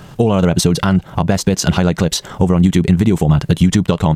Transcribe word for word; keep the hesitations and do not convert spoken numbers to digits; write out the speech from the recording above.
all our other episodes and our best bits and highlight clips over on YouTube in video format at youtube dot com